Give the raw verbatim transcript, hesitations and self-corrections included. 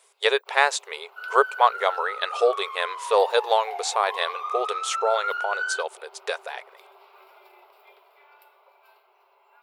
Yet it passed me, gripped Montgomery, and holding him, fell headlong beside him and pulled him sprawling upon itself in its death agony.